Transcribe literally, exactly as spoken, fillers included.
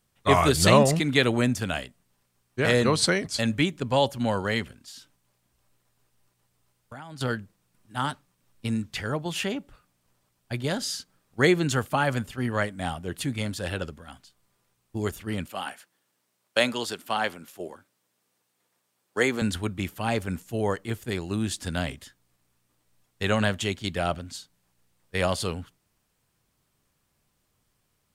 If uh, the Saints no. can get a win tonight, yeah, and, go Saints, and beat the Baltimore Ravens, Browns are not in terrible shape, I guess. Ravens are five and three right now. They're two games ahead of the Browns, who are three and five. Bengals at five and four. Ravens would be five and four if they lose tonight. They don't have J K. Dobbins. They also